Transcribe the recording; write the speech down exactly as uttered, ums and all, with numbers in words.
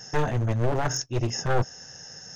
en menudas irisadas.